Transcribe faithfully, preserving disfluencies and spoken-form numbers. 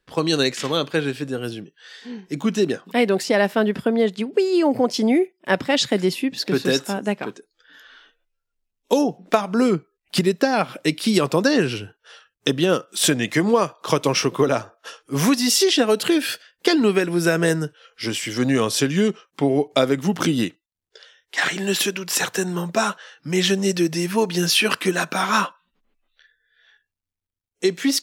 premier d'Alexandrin, après j'ai fait des résumés. Écoutez bien. Ah, et donc si à la fin du premier je dis oui, on continue, après je serai déçu parce que peut-être, ce sera... D'accord. Peut-être. Oh, parbleu, qu'il est tard, et qui entendais-je ? Eh bien, ce n'est que moi, crotte en chocolat. Vous ici, chère Truffe, quelle nouvelle vous amène ? Je suis venu en ces lieux pour avec vous prier. Car il ne se doute certainement pas, mais je n'ai de dévot bien sûr que l'apparat. Et puisque